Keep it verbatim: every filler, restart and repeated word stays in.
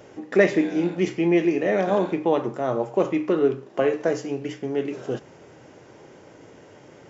clash with English Premier League, then how people want to come? Of course people will prioritise English Premier League first.